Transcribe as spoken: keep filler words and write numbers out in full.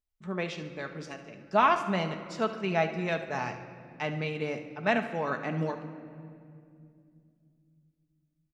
information that they're presenting. Goffman took the idea of that and made it a metaphor and more